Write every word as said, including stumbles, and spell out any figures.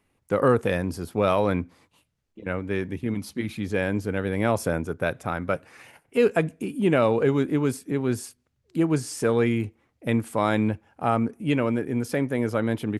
the Earth ends as well, and you know the the human species ends, and everything else ends at that time. But it, uh, you know, it was it was it was it was silly and fun. Um, you know, and the, in the same thing as I mentioned